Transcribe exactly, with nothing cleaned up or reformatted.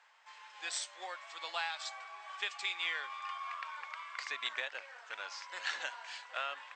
this sport for the last fifteen years? Because they've been better than us. um,